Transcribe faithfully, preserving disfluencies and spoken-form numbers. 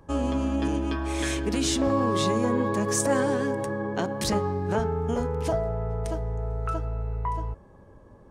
Když může jen tak stát a převalovat.